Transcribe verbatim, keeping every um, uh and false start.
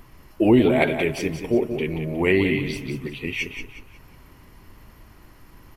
Oil additives important in Wei's lubrication.